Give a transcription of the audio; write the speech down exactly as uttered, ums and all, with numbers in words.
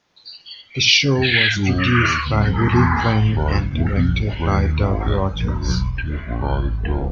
The show was produced by Willie Flynn and directed by Doug Rogers.